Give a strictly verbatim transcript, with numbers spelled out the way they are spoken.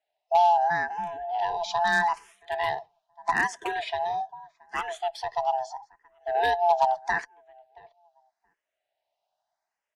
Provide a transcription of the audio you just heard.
שנה א', אתה יודע, ואז כל השני, גם לפני פסק הדין הזה, באמת נבנותח.